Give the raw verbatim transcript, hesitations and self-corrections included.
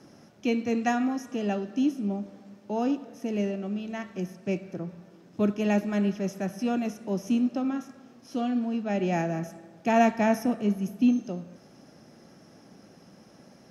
Que entendamos que el autismo hoy se le denomina espectro, porque las manifestaciones o síntomas son muy variadas. Cada caso es distinto.